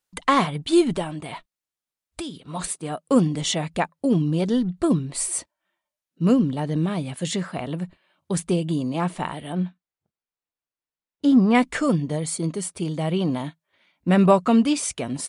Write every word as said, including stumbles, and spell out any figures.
Erbjudande. Det måste jag undersöka omedelbums, mumlade Maja för sig själv och steg in i affären. Inga kunder syntes till där inne, men bakom disken